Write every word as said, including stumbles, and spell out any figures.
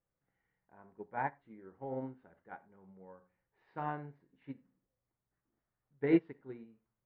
Um, go back to your homes. I've got no more sons. She basically